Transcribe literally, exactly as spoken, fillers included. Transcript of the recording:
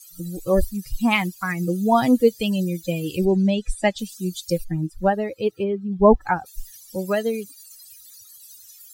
or if you can find the one good thing in your day, it will make such a huge difference. Whether it is you woke up, or whether